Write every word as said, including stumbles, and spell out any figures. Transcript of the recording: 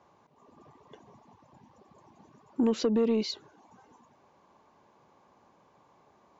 ну соберись